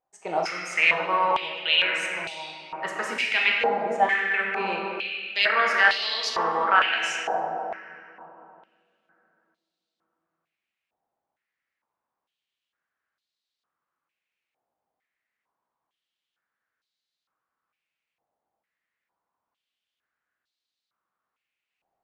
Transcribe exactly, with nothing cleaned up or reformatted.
que no son cerdo, res, específicamente utilizan, creo que perros, gatos o ratas.